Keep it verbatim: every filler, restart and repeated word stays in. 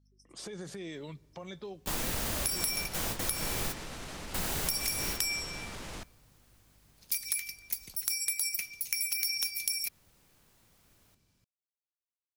Sí, sí, sí, un, ponle tú.